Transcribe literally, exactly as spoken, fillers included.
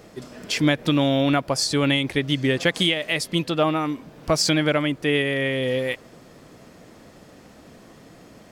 ci mettono una passione incredibile. C'è chi è, è spinto da una passione veramente